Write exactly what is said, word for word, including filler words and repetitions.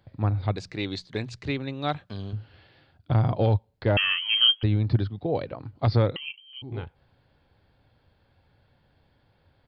man hade skrivit studentskrivningar mm. uh, och uh, det är ju inte hur det skulle gå i dem. Alltså, nej.